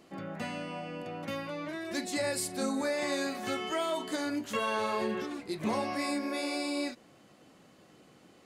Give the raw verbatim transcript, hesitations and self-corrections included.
The jester with the broken crown, it won't be me.